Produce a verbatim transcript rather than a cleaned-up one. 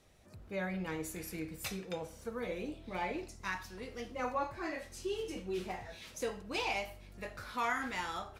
very nicely so you can see all three, right? Absolutely. Now, what kind of tea did we have? So with the caramel